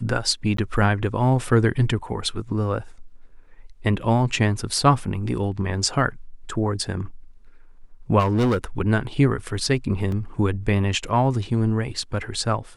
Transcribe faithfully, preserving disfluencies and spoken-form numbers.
thus be deprived of all further intercourse with Lilith, and all chance of softening the old man's heart towards him, while Lilith would not hear of forsaking him who had banished all the human race but herself.